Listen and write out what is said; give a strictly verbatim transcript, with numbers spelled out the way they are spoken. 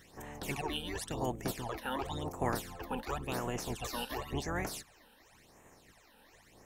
and can be used to hold people accountable in court when code violations result in injury,